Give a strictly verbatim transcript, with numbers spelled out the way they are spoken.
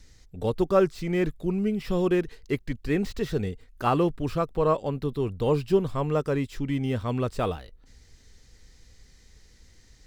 গতকাল চীনের কুনমিং শহরের একটি ট্রেন স্টেশনে কালো পোশাক পরা অন্তত দশ জন হামলাকারী ছুরি নিয়ে হামলা চালায়।